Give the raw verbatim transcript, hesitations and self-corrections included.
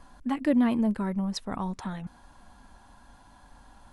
That good night in the garden was for all time.